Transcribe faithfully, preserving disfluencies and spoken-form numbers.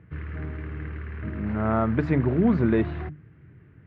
Na, ein bisschen gruselig.